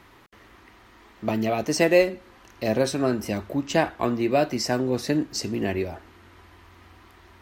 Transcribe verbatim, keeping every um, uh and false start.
Baina batez ere, erresonantzia kutxa handi bat izango zen seminarioa.